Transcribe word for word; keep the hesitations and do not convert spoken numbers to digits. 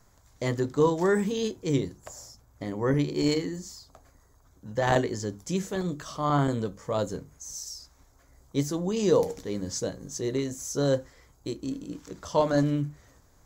and to go where he is. And where he is, that is a different kind of presence. It's willed in a sense. It is uh, a common